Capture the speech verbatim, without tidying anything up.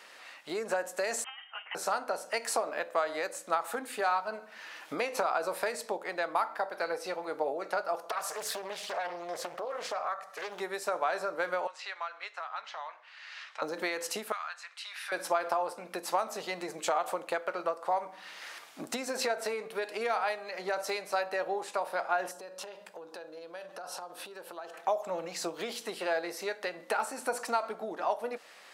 Jenseits dessen interessant, dass Exxon etwa jetzt nach fünf Jahren Meta, also Facebook, in der Marktkapitalisierung überholt hat. Auch das ist für mich ein symbolischer Akt in gewisser Weise. Und wenn wir uns hier mal Meta anschauen, dann sind wir jetzt tiefer als im Tief zweitausendzwanzig in diesem Chart von Capital Punkt com. Dieses Jahrzehnt wird eher ein Jahrzehnt sein der Rohstoffe als der Tech-Unternehmen. Das haben viele vielleicht auch noch nicht so richtig realisiert, denn das ist das knappe Gut. Auch wenn die